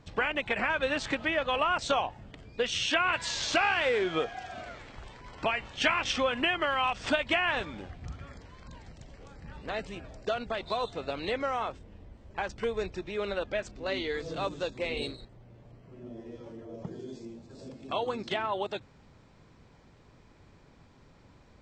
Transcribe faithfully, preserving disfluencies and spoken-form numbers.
Brandon can have it. This could be a golazo. The shot save by Joshua Nemiroff again. Nicely done by both of them. Nemiroff has proven to be one of the best players of the game. Owen Gal with a